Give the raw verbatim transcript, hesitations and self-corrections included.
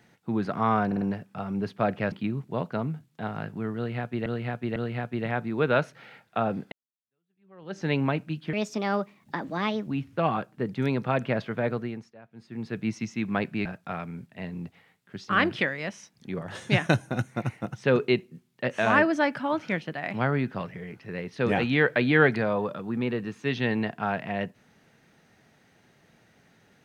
who was on um, this podcast. Thank you. Welcome. Uh, we're really happy to, really happy to, really happy to have you with us. Um, those of you who are listening might be curious to know uh, why we thought that doing a podcast for faculty and staff and students at B C C might be, um, and Christine. I'm curious. You are. Yeah. So it. Uh, why was I called here today? Why were you called here today? So yeah. a year, a year ago, uh, we made a decision uh, at